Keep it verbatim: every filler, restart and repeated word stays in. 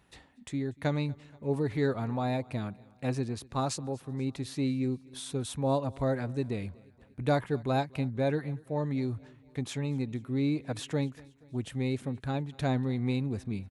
to your coming over here on my account, as it is possible for me to see you so small a part of the day. But Doctor Black can better inform you concerning the degree of strength which may from time to time remain with me.